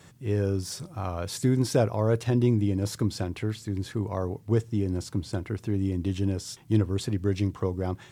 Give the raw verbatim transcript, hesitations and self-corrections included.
is uh, students that are attending the Aniskum Center, students who are with the Aniskum Center through the Indigenous University Bridging Program.